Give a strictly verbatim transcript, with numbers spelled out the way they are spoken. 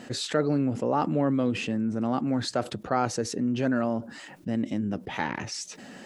struggling with a lot more emotions and a lot more stuff to process in general than in the past.